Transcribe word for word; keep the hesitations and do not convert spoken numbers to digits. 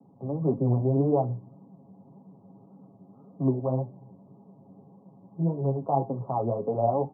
หนังสือพิมพ์วันนี้หรือยังรู้ไหมเรื่องนี้กลายเป็นข่าวใหญ่ไปแล้ว